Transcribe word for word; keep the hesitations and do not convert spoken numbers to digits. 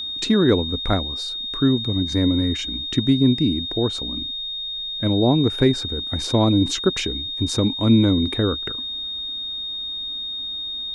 material of the palace proved on examination to be indeed porcelain, and along the face of it I saw an inscription in some unknown character.